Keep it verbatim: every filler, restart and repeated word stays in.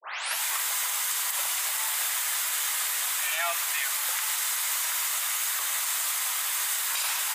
Now's the deal.